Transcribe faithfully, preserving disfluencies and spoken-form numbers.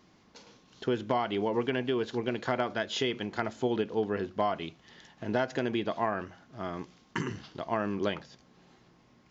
to his body, what we're going to do is we're going to cut out that shape and kind of fold it over his body, and that's going to be the arm, um, the arm length.